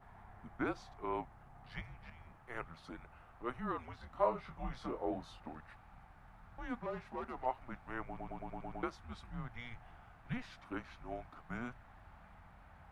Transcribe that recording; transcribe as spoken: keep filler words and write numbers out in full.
The Best of G G Anderson war hier ein musikalische Grüße aus Deutschland. Bevor wir gleich weitermachen mit mehr Modest, müssen wir die Lichtrechnung mit